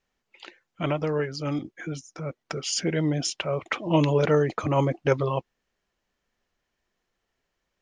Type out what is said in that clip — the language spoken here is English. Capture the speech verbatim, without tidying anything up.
Another reason is that the city missed out on later economic development.